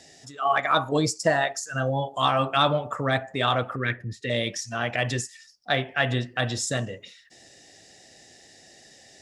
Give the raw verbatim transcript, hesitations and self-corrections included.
like I voice text and I won't auto, I won't correct the autocorrect mistakes. And like, I just, I, I just, I just send it.